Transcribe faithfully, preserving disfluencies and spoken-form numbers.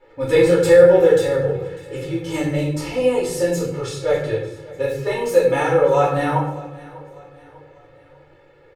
When things are terrible, they're terrible. If you can maintain a sense of perspective that things that matter a lot now